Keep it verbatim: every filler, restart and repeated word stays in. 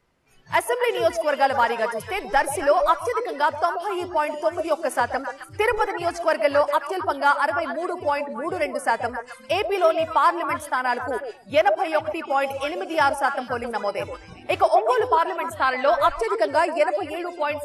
Assembly నియోజకవర్గాల వారీగా చూస్తే దర్శిలో అత్యధికంగా తొంభై పాయింట్ తొమ్మిది ఒక్క శాతం, తిరుపతి నియోజకవర్గంలో అత్యల్పంగా అరవై మూడు పాయింట్ మూడు రెండు శాతం, ఏపీలోని పార్లమెంట్ స్థానాలకు ఎనభై ఒకటి పాయింట్ ఎనిమిది ఆరు శాతం పోలింగ్ నమోదైంది. ఇక ఒంగోలు పార్లమెంట్ స్థానంలో అత్యధికంగా ఎనభై ఏడు పాయింట్